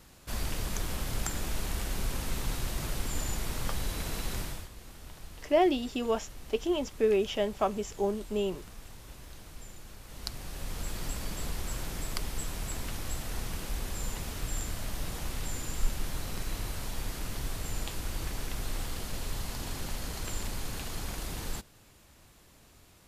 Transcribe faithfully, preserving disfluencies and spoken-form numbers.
Clearly, he was taking inspiration from his own name.